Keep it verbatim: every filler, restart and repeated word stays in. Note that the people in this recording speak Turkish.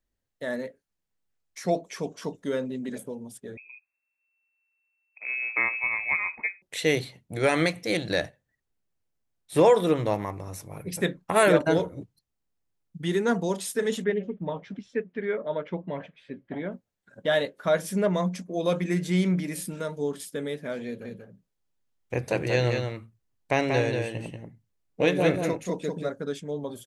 Yani çok çok çok güvendiğim birisi olması gerekiyor. Şey, güvenmek değil de zor durumda olmam lazım harbiden. İşte Harbiden ya bu birinden borç isteme işi beni çok mahcup hissettiriyor ama çok mahcup hissettiriyor. Yani karşısında mahcup olabileceğim birisinden borç istemeyi tercih ederim. e tabii canım. Ben de öyle düşünüyorum. O O yüzden yüzden çok çok yakın arkadaşım olmadı.